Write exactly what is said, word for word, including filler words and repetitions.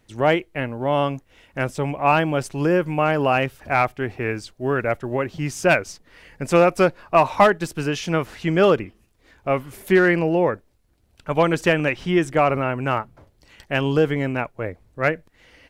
right and wrong, and so I must live my life after his word, after what he says. And so that's a, a heart disposition of humility, of fearing the Lord, of understanding that he is God and I'm not, and living in that way, right?